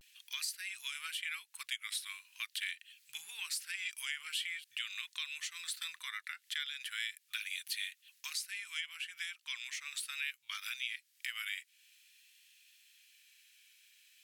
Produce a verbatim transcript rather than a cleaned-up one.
অস্থায়ী অভিবাসীরাও ক্ষতিগ্রস্ত হচ্ছে। বহু অস্থায়ী অভিবাসীর জন্য কর্মসংস্থান করাটা চ্যালেঞ্জ হয়ে দাঁড়িয়েছে। অস্থায়ী অভিবাসীদের কর্মসংস্থানে বাধা নিয়ে এবারে